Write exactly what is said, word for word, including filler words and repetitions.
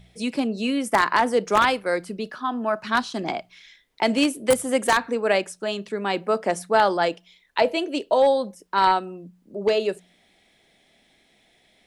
You can use that as a driver to become more passionate. And these, this is exactly what I explained through my book as well. Like, I think the old um, way of